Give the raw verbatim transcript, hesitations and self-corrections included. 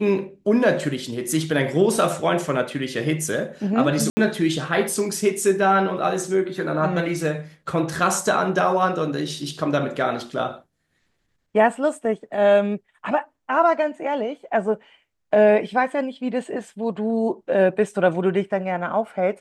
unnatürlichen Hitze. Ich bin ein großer Freund von natürlicher Hitze, mhm. aber diese unnatürliche Heizungshitze dann und alles mögliche und dann hat man diese Kontraste andauernd und ich, ich komme damit gar nicht klar. Ja, ist lustig. Ähm, aber, aber ganz ehrlich, also äh, ich weiß ja nicht, wie das ist, wo du äh, bist oder wo du dich dann gerne aufhältst.